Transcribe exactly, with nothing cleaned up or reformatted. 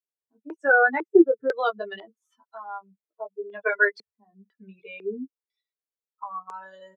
Okay, so next is approval of the minutes um, of the November tenth meeting. Uh,